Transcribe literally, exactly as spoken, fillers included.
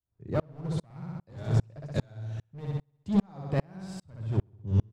Jeg må svare. Men de har jo deres tradition.